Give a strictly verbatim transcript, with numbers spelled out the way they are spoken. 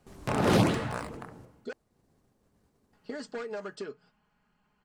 Good. Here's point number two.